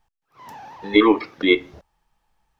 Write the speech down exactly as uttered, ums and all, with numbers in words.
Liukbi.